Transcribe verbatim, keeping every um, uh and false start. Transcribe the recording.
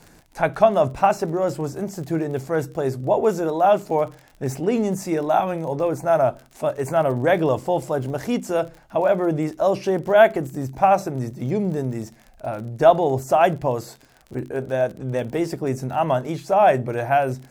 takana of pasibros was instituted in the first place? What was it allowed for? This leniency allowing, although it's not a it's not a regular full-fledged mechitza, however, these L-shaped brackets, these pasim, these yumdin, these uh, double side posts, that that basically it's an amma on each side, but it has